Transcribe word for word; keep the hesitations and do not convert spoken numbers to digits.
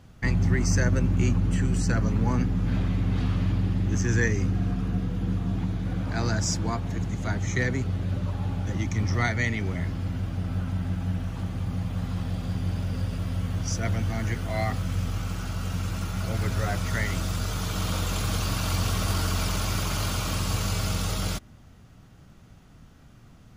nine three seven, eight two seven one. This is a L S Swap fifty-five Chevy that you can drive anywhere. seven hundred R overdrive training.